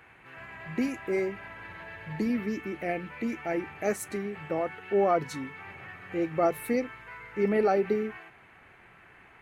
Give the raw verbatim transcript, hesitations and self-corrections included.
D A D V E N T I S T dot O R G। एक बार फिर email I D